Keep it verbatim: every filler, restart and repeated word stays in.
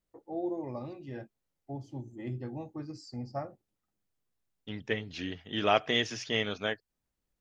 Ourolândia, Poço Verde, alguma coisa assim, sabe? Entendi. E lá tem esses cânions, né?